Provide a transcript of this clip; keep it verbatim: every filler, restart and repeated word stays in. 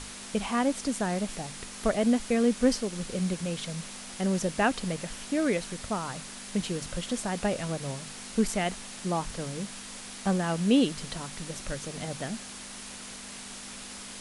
It had its desired effect, for Edna fairly bristled with indignation, and was about to make a furious reply when she was pushed aside by Elinor, who said, loftily, "Allow me to talk to this person, Edna."